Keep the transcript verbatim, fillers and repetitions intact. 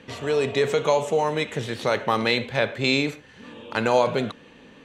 It's really difficult for me because it's like my main pet peeve. I know I've been